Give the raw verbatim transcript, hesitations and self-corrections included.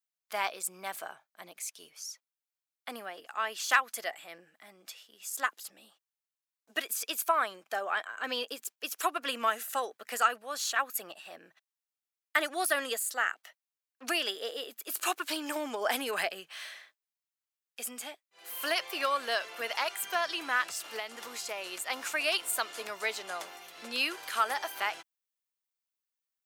There is never an excuse. Anyway, I shouted at him, and he slapped me. But it's it's fine, though. I, I mean, it's it's probably my fault, because I was shouting at him. And it was only a slap. Really, it, it, it's probably normal anyway. Isn't it? Flip your look with expertly matched blendable shades and create something original. New Colour Effect.